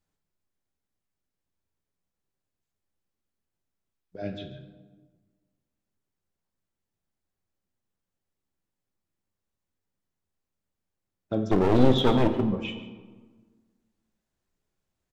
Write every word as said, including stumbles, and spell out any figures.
Bence de. Tabii tabii. on yıl sonra hüküm başı.